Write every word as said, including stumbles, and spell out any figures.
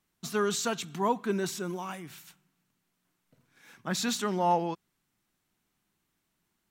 there is such brokenness in life. My sister-in-law